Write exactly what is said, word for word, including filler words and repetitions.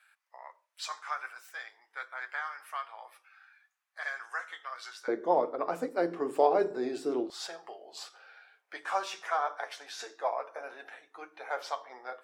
or some kind of a thing that they bow in front of and recognise as their God. And I think they provide these little symbols because you can't actually see God, and it'd be good to have something that